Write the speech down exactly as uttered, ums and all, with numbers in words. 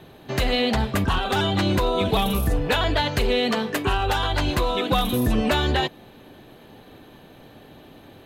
tena abani bo kwa mkundanda tena abani bo kwa mkundanda